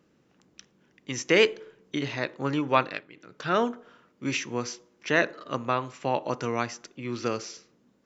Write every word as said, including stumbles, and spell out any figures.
Instead, it had only one admin account, which was shared among four authorised users.